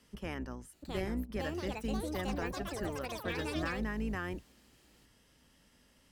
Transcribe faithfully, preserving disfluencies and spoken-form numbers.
candles. candles. Then get then a fifteen stem bunch of tulips for just nine ninety-nine.